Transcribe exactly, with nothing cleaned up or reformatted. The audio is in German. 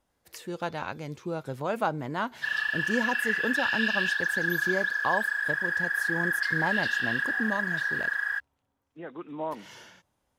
Führer der Agentur Revolvermänner und die hat sich unter anderem spezialisiert auf Reputationsmanagement. Guten Morgen, Herr Schulert. Ja, guten Morgen.